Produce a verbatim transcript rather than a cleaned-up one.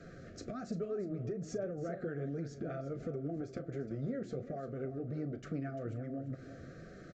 It's a possibility we did set a record, at least uh, for the warmest temperature of the year so far, but it will be in between hours. We won't